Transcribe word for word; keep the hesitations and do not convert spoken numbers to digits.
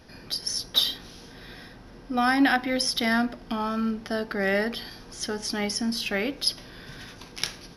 Just line up your stamp on the grid so it's nice and straight.